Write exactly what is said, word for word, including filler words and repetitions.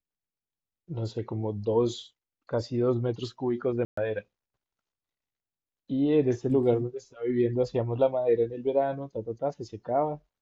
no sé, como dos, casi dos metros cúbicos de madera. Y en este lugar donde estaba viviendo hacíamos la madera en el verano, ta, ta, ta, se secaba.